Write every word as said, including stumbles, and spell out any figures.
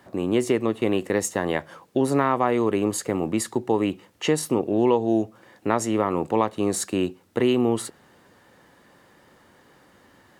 Nezjednotení kresťania uznávajú rímskemu biskupovi čestnú úlohu, nazývanú po latinsky primus